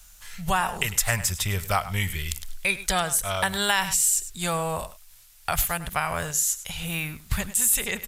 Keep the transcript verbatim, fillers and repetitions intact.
well, intensity of that movie. It does, um, unless you're a friend of ours who went to see it